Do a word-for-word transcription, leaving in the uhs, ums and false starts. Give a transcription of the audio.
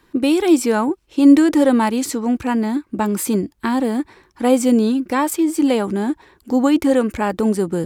बे रायजोआव हिन्दु धोरोमारि सुबुंफ्रानो बांसिन आरो रायजोनि गासै जिल्लायावनो गुबै धोरोमफ्रा दंजोबो।